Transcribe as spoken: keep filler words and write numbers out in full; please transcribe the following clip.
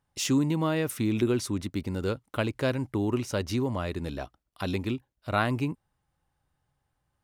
ശൂന്യമായ ഫീൽഡുകൾ സൂചിപ്പിക്കുന്നത് കളിക്കാരൻ ടൂറിൽ സജീവമായിരുന്നില്ല അല്ലെങ്കിൽ റാങ്കിംഗ്